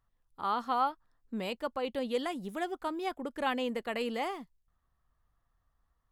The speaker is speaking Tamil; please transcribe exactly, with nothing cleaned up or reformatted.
ஆஹா, மேக்கப் ஐட்டம் எல்லாம் இவ்வளவு கம்மியா குடுக்கறானே இந்த கடையில.